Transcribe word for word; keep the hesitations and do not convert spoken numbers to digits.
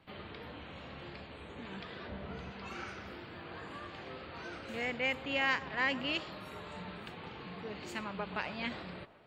Dede Tia lagi sama bapaknya.